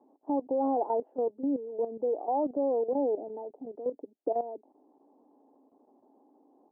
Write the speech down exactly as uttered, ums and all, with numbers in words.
how glad I shall be when they all go away and I can go to bed.